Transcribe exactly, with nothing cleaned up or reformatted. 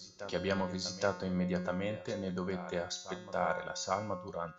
che abbiamo visitato immediatamente, né dovette aspettare la salma durante